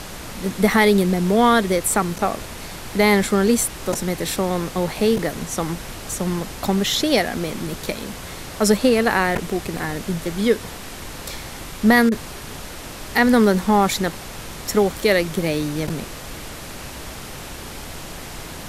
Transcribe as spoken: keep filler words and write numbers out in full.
det här är ingen memoar, det är ett samtal. Det är en journalist då som heter Sean O'Hagan som, som konverserar med Nick Cave. Alltså hela är, boken är en intervju. Men även om den har sina tråkigare grejer med